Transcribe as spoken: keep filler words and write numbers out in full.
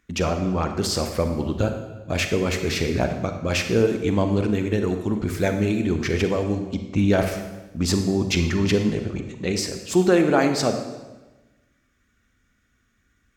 Cami vardır Safranbolu'da. Başka başka şeyler. Bak başka imamların evine de okunup üflenmeye gidiyormuş. Acaba bu gittiği yer bizim bu Cinci Hoca'nın evi miydi? Neyse. Sultan İbrahim Sad